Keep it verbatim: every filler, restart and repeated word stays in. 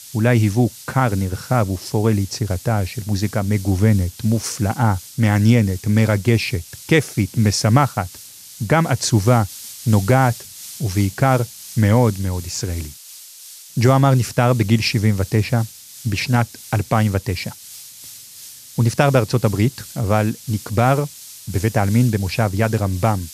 אולי היוו קר נרחב ופורה ליצירתה של מוזיקה מגוונת, מופלאה, מעניינת, מרגשת, כיפית, משמחת, גם עצובה, נוגעת ובעיקר מאוד מאוד ישראלי. ג'ו עמר נפטר בגיל שבעים ותשע בשנת אלפיים ותשע. הוא נפטר בארצות הברית, אבל נקבר בבית העלמין במושב יד רמב"ם